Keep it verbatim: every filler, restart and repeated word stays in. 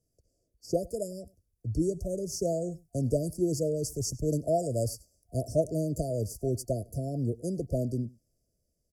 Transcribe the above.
Check it out. Be a part of the show. And thank you, as always, for supporting all of us at heartland college sports dot com, your independent